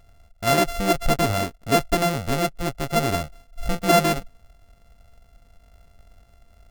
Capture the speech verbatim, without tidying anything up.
আলেক্সির ছোট ভাই lieutenant Dmitry পুখারিরা সিপিএমের